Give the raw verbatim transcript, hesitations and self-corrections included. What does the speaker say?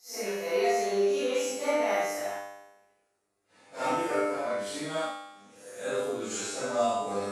της ελευθερίας σε ηλικία μέση δέκα έστερα. Καμία πανεπιστήμια έρχονται σε θέμα